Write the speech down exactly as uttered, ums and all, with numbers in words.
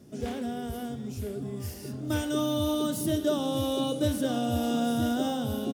درم شدی منو صدا بزن